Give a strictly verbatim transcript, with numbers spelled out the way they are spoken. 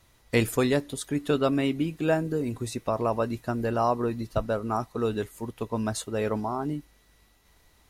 E il foglietto scritto da May Bigland, in cui si parlava di candelabro e di tabernacolo e del furto commesso dai Romani?